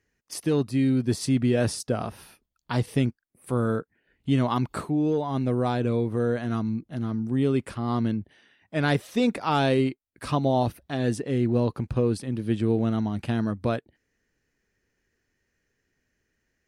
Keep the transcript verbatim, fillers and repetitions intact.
still do the C B S stuff. I think for, you know, I'm cool on the ride over and I'm, and I'm really calm. And, and I think I come off as a well-composed individual when I'm on camera, but